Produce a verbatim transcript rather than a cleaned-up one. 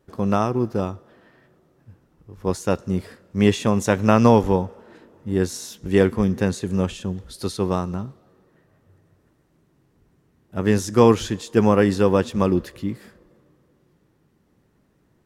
jako naród, a w ostatnich miesiącach na nowo jest z wielką intensywnością stosowana. A więc zgorszyć, demoralizować malutkich.